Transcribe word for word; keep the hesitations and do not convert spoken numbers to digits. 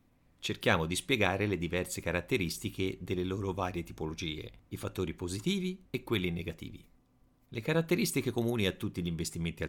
Cerchiamo di spiegare le diverse caratteristiche delle loro varie tipologie, i fattori positivi e quelli negativi. Le caratteristiche comuni a tutti gli investimenti